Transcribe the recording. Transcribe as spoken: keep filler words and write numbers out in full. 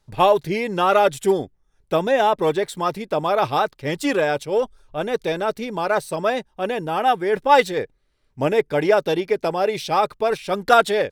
ભાવથી નારાજ છું. તમે આ પ્રોજેક્ટ્સમાંથી તમારા હાથ ખેંચી રહ્યા છો અને તેનાથી મારા સમય અને નાણાં વેડફાય છે. મને કડિયા તરીકે તમારી શાખ પર શંકા છે.